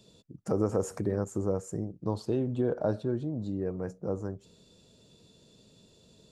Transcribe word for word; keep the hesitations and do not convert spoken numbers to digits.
Todas as crianças assim, não sei de- as de hoje em dia, mas das antigas.